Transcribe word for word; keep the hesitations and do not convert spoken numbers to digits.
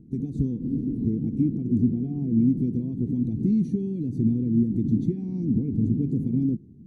En este caso, eh, aquí participará el ministro de Trabajo Juan Castillo, la senadora Lilian Quechichián, bueno, por supuesto Fernando